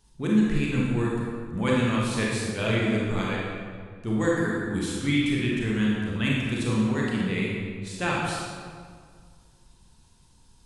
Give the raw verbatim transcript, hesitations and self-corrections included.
When the pain of work more than offsets the value of the product, the worker, who is free to determine the length of his own working day, stops.